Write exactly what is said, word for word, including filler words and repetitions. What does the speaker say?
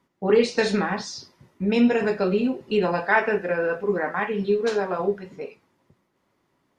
Orestes Mas, membre de Caliu i de la Càtedra de Programari Lliure de la U P C.